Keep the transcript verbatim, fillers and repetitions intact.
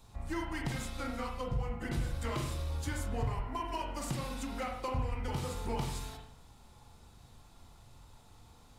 You be just another one bit of dust. Just one of my mother's sons who got thrown under the bus.